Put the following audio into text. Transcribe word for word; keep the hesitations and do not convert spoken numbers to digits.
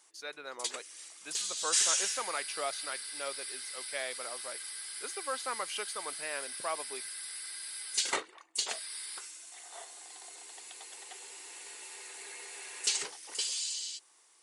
said to them, I was like, this is the first time, it's someone I trust and I know that is okay, but I was like, this is the first time I've shook someone's hand and probably...